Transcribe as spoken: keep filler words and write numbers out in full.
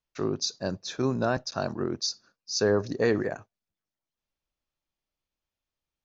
routes and two nighttime routes serve the area.